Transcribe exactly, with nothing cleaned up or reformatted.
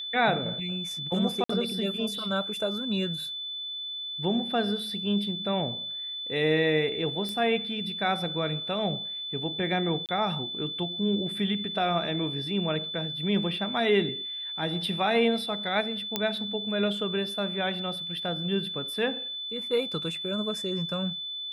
Cara, Mas eu não vamos sei fazer quando o é que devo seguinte. funcionar para os Estados Unidos. Vamos fazer o seguinte, então. É, eu vou sair aqui de casa agora, então. Eu vou pegar meu carro. Eu tô com o Felipe, tá, é meu vizinho, mora aqui perto de mim. Eu vou chamar ele. A gente vai aí na sua casa e a gente conversa um pouco melhor sobre essa viagem nossa para os Estados Unidos, pode ser? Perfeito, eu tô esperando vocês, então.